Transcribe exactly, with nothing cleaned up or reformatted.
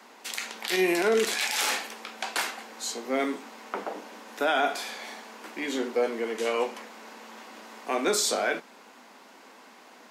And so then that, these are then going to go on this side.